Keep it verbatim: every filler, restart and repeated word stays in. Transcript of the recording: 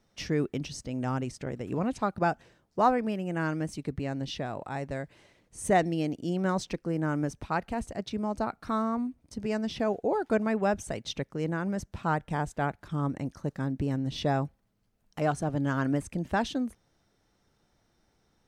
true, interesting, naughty story that you want to talk about while remaining anonymous, you could be on the show. Either send me an email, strictly anonymous podcast at gmail dot com to be on the show, or go to my website, strictly anonymous podcast dot com, and click on Be on the Show. I also have an Anonymous Confessions